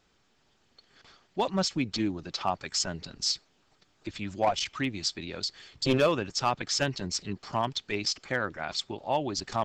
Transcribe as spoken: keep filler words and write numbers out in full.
What must we do with a topic sentence? If you've watched previous videos, do you know that a topic sentence in prompt-based paragraphs will always accompany